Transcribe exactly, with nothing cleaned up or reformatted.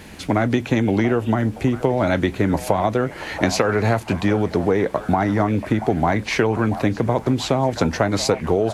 When I became a leader of my people and I became a father and started to have to deal with the way my young people, my children think about themselves and trying to set goals